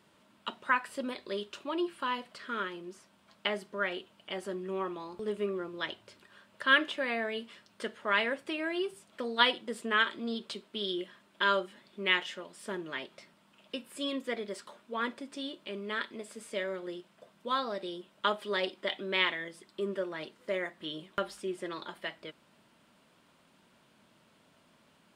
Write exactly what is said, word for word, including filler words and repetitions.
approximately twenty-five times as bright as a normal living room light. Contrary to prior theories, the light does not need to be of natural sunlight. It seems that it is quantity and not necessarily quality of light that matters in the light therapy of seasonal affective.